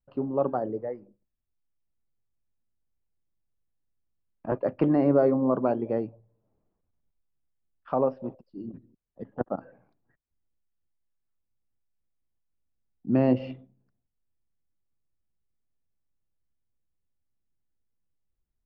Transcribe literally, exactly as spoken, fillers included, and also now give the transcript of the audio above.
يوم الاربع اللي جاي. هتاكلنا ايه بقى يوم الاربع اللي جاي؟ خلاص متفقين. اتفقنا. ماشي.